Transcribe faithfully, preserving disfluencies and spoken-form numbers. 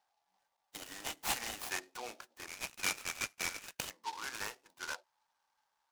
Il utilisait donc des mouches qui brûlaient de la